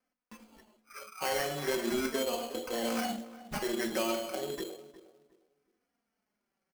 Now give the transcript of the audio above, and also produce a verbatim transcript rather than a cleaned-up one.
I am the leader of the clan to the dark side.